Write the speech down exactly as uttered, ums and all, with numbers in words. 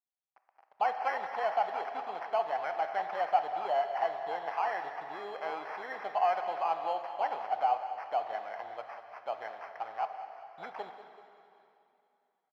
My friend Chaos Abadia, speaking of Spelljammer, my friend Chaos Abadia has been hired to do a series of articles on Roll twenty about Spelljammer and what Spelljammer is coming up. You can